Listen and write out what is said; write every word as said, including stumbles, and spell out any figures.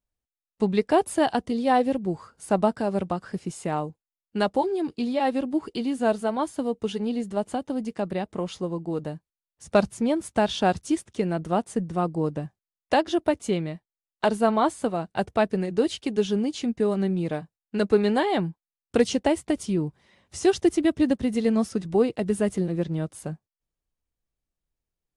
Публикация от Илья Авербух, собака Авербах официал. Напомним, Илья Авербух и Лиза Арзамасова поженились двадцатого декабря прошлого года. Спортсмен старше артистки на двадцать два года. Также по теме. Арзамасова от папиной дочки до жены чемпиона мира. Напоминаем? Прочитай статью. Все, что тебе предопределено судьбой, обязательно вернется.